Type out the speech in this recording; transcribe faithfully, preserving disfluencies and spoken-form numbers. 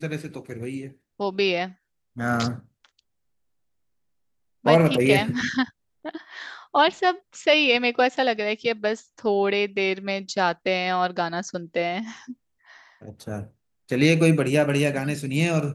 तरह से तो फिर वही है। वो भी है, हाँ। और बट ठीक बताइए। है। और सब सही है, मेरे को ऐसा लग रहा है कि अब बस थोड़े देर में जाते हैं और गाना सुनते हैं। अच्छा, चलिए कोई बढ़िया बढ़िया गाने सुनिए और